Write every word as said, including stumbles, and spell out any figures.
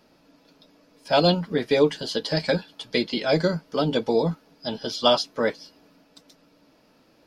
Fallon revealed his attacker to be the ogre Blunderbore in his last breath.